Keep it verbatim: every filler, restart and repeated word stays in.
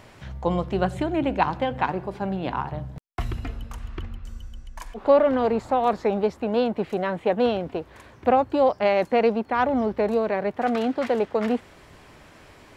con motivazioni legate al carico familiare. Occorrono risorse, investimenti, finanziamenti, proprio eh, per evitare un ulteriore arretramento delle condizioni